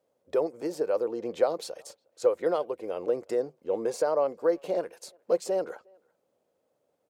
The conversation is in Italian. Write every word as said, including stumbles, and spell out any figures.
don't visit other leading job sites. So if you're not looking on LinkedIn, you'll miss out on great candidates like Sandra.